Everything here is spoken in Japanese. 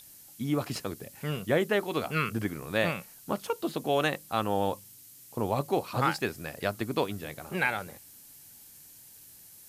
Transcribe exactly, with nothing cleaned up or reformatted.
言い訳じゃなくて、うん、やりたいことが出てくるので、うん、まあ、ちょっとそこをね、あのこの枠を外してですね、はい、やっていくといいんじゃないかな。なるほどね。